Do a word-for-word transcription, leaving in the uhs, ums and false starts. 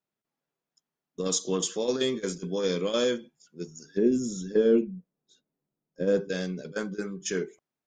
Dusk was falling as the boy arrived with his herd at an abandoned church.